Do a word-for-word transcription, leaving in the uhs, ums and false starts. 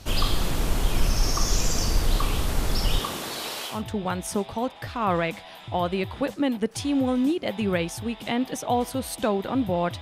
Onto one so-called car wreck. All the equipment the team will need at the race weekend is also stowed on board.